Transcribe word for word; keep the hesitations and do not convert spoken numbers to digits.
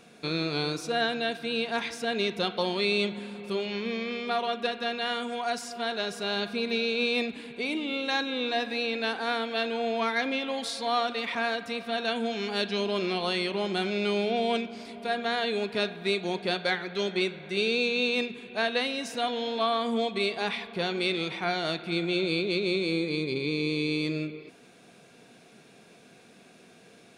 الإنسان في أحسن تقويم ثم رددناه أسفل سافلين إلا الذين آمنوا وعملوا الصالحات فلهم أجر غير ممنون فما يكذبك بعد بالدين أليس الله بأحكم الحاكمين.